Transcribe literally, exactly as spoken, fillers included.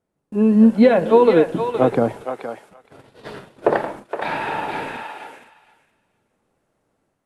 Mm, yeah, all of it. All of okay, it. okay.